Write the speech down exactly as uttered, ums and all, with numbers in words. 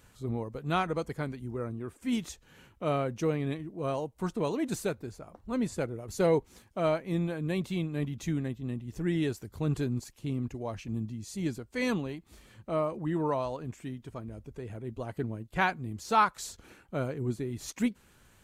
some more, but not about the kind that you wear on your feet. Uh, joining, well, first of all, let me just set this up. Let me set it up. So uh, in nineteen ninety-two, nineteen ninety-three, as the Clintons came to Washington, D C as a family, uh, we were all intrigued to find out that they had a black and white cat named Socks. Uh, it was a street